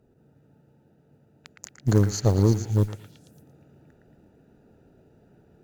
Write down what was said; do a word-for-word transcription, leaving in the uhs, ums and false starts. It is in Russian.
голосовой ввод